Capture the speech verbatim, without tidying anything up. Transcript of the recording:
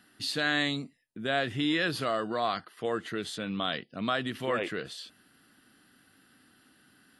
saying that he is our rock, fortress, and might, a mighty fortress.